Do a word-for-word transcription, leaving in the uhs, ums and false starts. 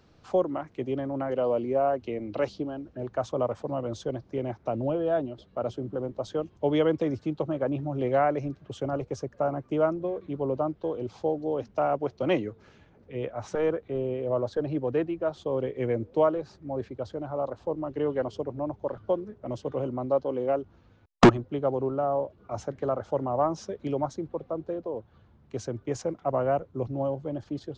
reformas que tienen una gradualidad que en régimen, en el caso de la reforma de pensiones, tiene hasta nueve años para su implementación. Obviamente hay distintos mecanismos legales, institucionales que se están activando y por lo tanto el foco está puesto en ello. Eh, hacer eh, evaluaciones hipotéticas sobre eventuales modificaciones a la reforma creo que a nosotros no nos corresponde. A nosotros el mandato legal nos implica, por un lado, hacer que la reforma avance y lo más importante de todo, que se empiecen a pagar los nuevos beneficios